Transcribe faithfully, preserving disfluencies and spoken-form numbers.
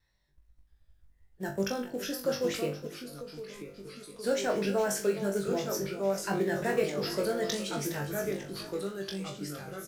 Na początku wszystko szło świetnie. Zosia używała swoich nowych mocy, aby naprawiać uszkodzone części stacji.